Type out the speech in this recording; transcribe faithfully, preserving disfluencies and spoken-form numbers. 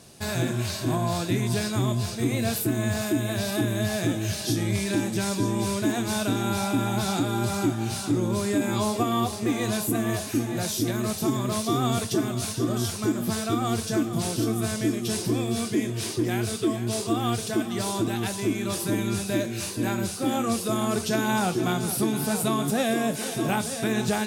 عالی جناب میرسه شیر جوون عرب روی عقاب میرسه لشگر و تار و مار کرد دشمن فرار کرد پاشو زمین که کوبید گرد و غبار کرد یاد علی رو زنده در کار و زار کرد ممسوس ذات رب جل